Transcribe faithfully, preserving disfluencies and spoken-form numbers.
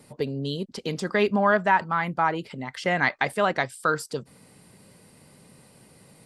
helping me to integrate more of that mind-body connection. I, I feel like I first